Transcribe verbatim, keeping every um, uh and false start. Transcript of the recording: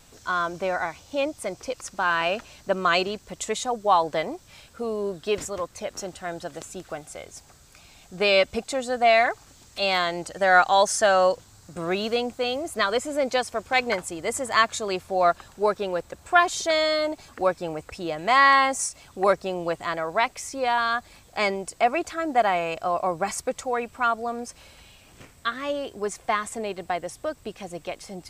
Um, there are hints and tips by the mighty Patricia Walden, who gives little tips in terms of the sequences. The pictures are there, and there are also breathing things. Now, this isn't just for pregnancy. This is actually for working with depression, working with P M S, working with anorexia, and every time that I, or, or respiratory problems. I was fascinated by this book because it gets into